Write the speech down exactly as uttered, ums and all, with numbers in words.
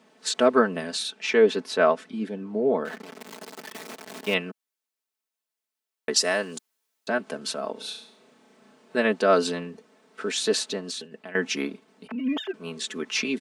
Stubbornness shows itself even more in ends present themselves than it does in persistence and energy it means to achieve.